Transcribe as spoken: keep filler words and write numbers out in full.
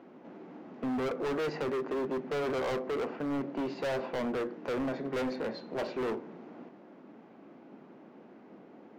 In the oldest hereditary people, the output of new T cells from the thymus glands was low.